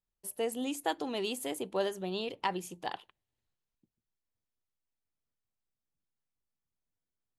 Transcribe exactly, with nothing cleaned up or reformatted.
Estés lista, tú me dices y puedes venir a visitar.